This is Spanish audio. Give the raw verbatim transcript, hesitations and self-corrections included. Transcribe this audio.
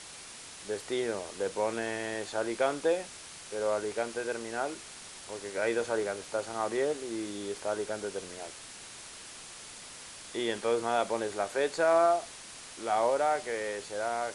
Destino, le pones Alicante, pero Alicante terminal, porque hay dos Alicantes, está San Gabriel y está Alicante terminal. Y entonces nada, pones la fecha, la hora, que será